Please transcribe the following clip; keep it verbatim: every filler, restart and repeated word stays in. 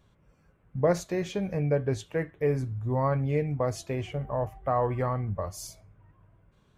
Bus station in the district is Guanyin Bus Station of Taoyuan Bus.